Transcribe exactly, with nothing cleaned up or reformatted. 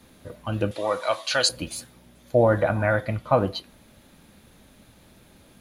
on the Board of Trustees for the American College.